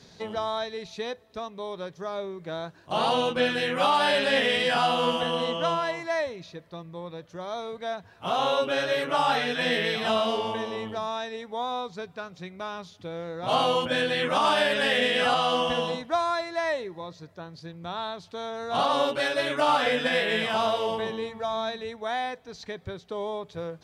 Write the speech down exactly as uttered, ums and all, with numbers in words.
Riley shipped on board a droga. Oh, Billy Riley, oh. Billy Riley shipped on board a droga. Oh, Billy Riley, oh. Billy Riley was a dancing master. Oh, Billy Riley, oh. Billy Riley was a dancing master. Oh, Billy Riley, oh. Billy Riley wed the skipper's daughter.